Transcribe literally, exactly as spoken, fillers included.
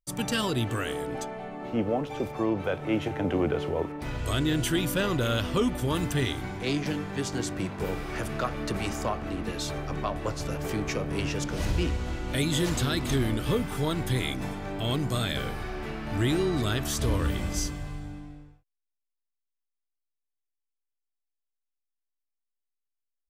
hospitality brand. He wants to prove that Asia can do it as well. Banyan Tree founder Ho Kwon Ping. Asian business people have got to be thought leaders about what's the future of Asia is going to be. Asian tycoon Ho Kwon Ping on Bio. Real life stories.